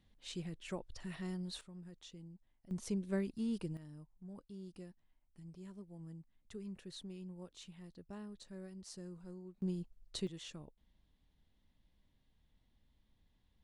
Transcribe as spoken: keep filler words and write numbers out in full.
She had dropped her hands from her chin and seemed very eager now, more eager than the other woman, to interest me in what she had about her and so hold me to the shop.